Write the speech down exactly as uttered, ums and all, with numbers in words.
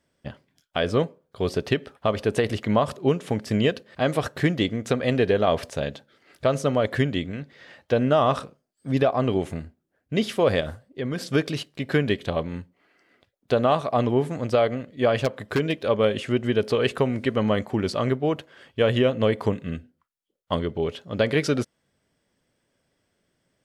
Ja, also, großer Tipp, habe ich tatsächlich gemacht und funktioniert. Einfach kündigen zum Ende der Laufzeit. Ganz normal kündigen, danach wieder anrufen. Nicht vorher. Ihr müsst wirklich gekündigt haben. Danach anrufen und sagen, ja, ich habe gekündigt, aber ich würde wieder zu euch kommen, gib mir mal ein cooles Angebot. Ja, hier, Neukundenangebot. Und dann kriegst du das